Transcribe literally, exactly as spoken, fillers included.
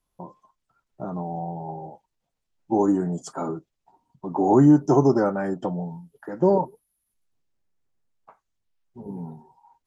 あの豪遊に使う。豪遊ってほどではないと思うけど、うん、